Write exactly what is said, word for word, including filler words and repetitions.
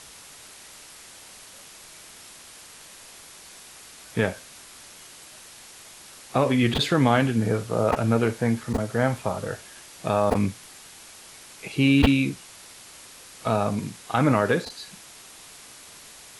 Yeah. Oh, you just reminded me of uh, another thing from my grandfather. Um, he, um, I'm an artist,